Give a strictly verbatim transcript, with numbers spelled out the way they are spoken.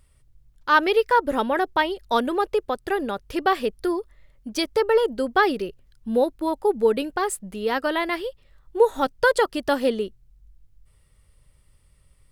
America ଭ୍ରମଣ ପାଇଁ ଅନୁମତିପତ୍ର ନଥିବା ହେତୁ ଯେତେବେଳେ ଦୁବାଇରେ ମୋ ପୁଅକୁ ବୋର୍ଡ଼ିଂ ପାସ୍ ଦିଆଗଲା ନାହିଁ, ମୁଁ ହତଚକିତ ହେଲି।